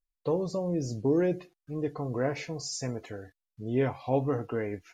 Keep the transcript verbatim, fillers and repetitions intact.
Towson is buried in the Congressional Cemetery, near Hoover Grave.